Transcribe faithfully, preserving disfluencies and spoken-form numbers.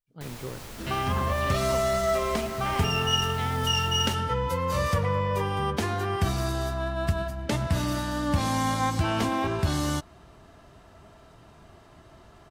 I enjoy it.